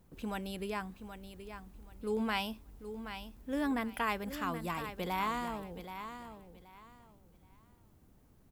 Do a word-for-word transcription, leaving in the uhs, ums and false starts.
พิมพ์วันนี้หรือยังพิมพ์วันนี้หรือยังรู้ไหมรู้ไหมเรื่องนั้นกลายเป็นข่าวใหญ่ไปแล้วไปแล้ว